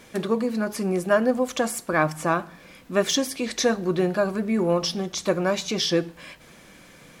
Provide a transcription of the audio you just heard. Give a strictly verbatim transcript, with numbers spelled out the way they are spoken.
Drugiej w nocy nieznany wówczas sprawca we wszystkich trzech budynkach wybił łącznie czternaście szyb,